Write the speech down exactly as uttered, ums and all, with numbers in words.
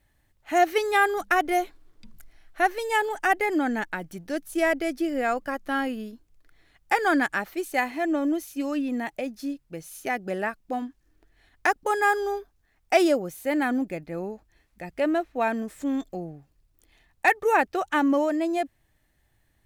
Xevinyanu aɖe. Xevinyanu aɖe nɔna adidoti aɖe dzi ɣeawo katã ɣi. Enɔna afisia henɔ nu siwo yina edzi gbe sia gbe la kpɔm. Ekpɔna nu eye wòsena nu geɖewo gake meƒoa nu fũu o. Eɖoa to amewo nenye